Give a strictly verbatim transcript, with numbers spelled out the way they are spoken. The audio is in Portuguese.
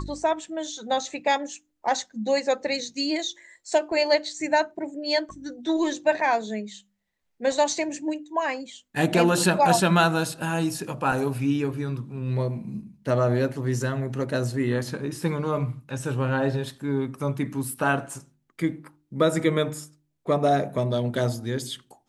tu sabes, mas nós ficámos, acho que dois ou três dias só com a eletricidade proveniente de duas barragens. Mas nós temos muito mais. Aquelas cham as chamadas. Ah, isso, opá, eu vi, eu vi um, uma. Estava a ver a televisão e por acaso vi. Isso tem um nome, essas barragens que, que dão tipo start, que, que basicamente, quando há, quando há um caso destes,